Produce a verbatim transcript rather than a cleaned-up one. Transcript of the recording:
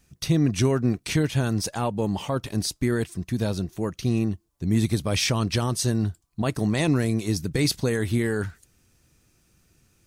Tim Jordan Kirtan's album Heart and Spirit from two thousand fourteen. The music is by Sean Johnson. Michael Manring is the bass player here.